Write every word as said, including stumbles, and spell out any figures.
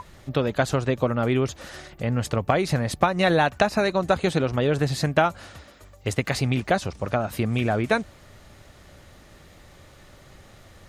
de casos de coronavirus en nuestro país, en España. La tasa de contagios en los mayores de sesenta es de casi mil casos por cada cien mil habitantes.